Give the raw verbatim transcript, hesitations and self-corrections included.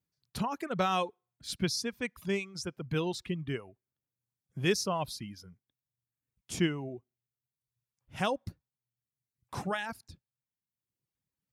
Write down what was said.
talking about specific things that the Bills can do this offseason to help craft